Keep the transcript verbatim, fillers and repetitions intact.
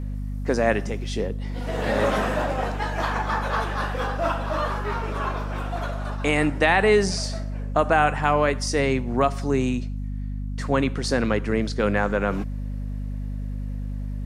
because I had to take a shit. And that is about how I'd say roughly twenty percent of my dreams go now that I'm